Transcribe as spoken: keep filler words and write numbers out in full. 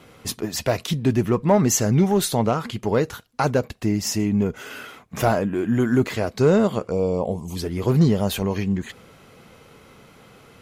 c'est pas un kit de développement, mais c'est un nouveau standard qui pourrait être adapté. C'est une, enfin, le, le, le créateur, euh, on, vous allez y revenir hein, sur l'origine du créateur.